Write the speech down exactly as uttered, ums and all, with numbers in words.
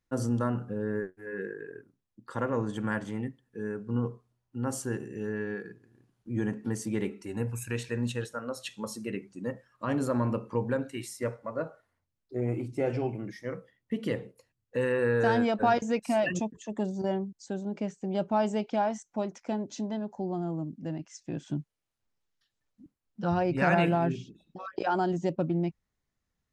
En azından e, e, karar alıcı mercinin e, bunu nasıl e, yönetmesi gerektiğini, bu süreçlerin içerisinden nasıl çıkması gerektiğini, aynı zamanda problem teşhisi yapmada e, ihtiyacı olduğunu düşünüyorum. Peki, Sen e, yapay zeka, sen çok çok özür dilerim sözünü kestim. Yapay zekayı politikanın içinde mi kullanalım demek istiyorsun? Daha iyi yani kararlar, daha iyi analiz yapabilmek.